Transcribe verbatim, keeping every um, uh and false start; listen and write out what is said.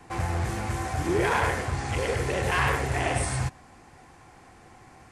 We are in the darkness.